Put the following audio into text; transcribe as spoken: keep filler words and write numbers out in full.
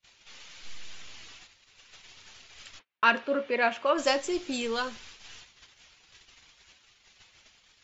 Артур Пирожков зацепила.